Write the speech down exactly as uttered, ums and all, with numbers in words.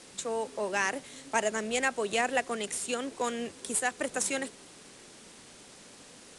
hogar para también apoyar la conexión con quizás prestaciones